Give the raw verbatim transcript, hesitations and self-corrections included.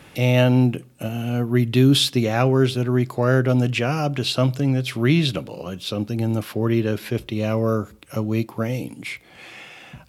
and uh, reduce the hours that are required on the job to something that's reasonable. It's something in the forty to fifty hour a week range.